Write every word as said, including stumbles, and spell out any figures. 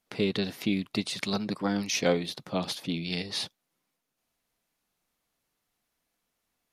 appeared at a few Digital Underground shows the past few years.